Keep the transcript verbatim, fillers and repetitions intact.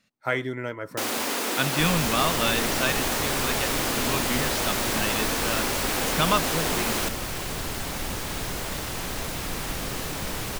How you doing tonight, my friend? I'm doing well. Uh, excited to uh, get into some World Junior stuff tonight. It's, uh, it's come up quickly.